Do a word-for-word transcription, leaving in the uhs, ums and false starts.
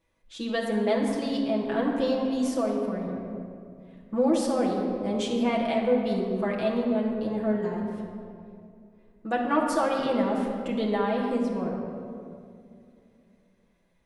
She was immensely and unfeignedly sorry for him, more sorry than she had ever been for anyone in her life, but not sorry enough to deny his work.